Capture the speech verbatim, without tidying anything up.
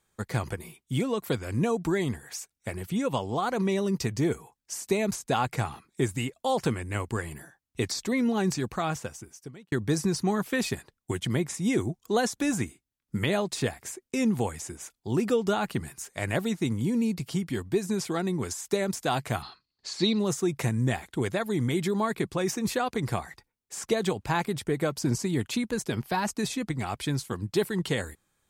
company, you look for the no-brainers. And if you have a lot of mailing to do, Stamps dot com is the ultimate no-brainer. It streamlines your processes to make your business more efficient, which makes you less busy. Mail checks, invoices, legal documents, and everything you need to keep your business running with Stamps dot com. Seamlessly connect with every major marketplace and shopping cart. Schedule package pickups and see your cheapest and fastest shipping options from different carriers.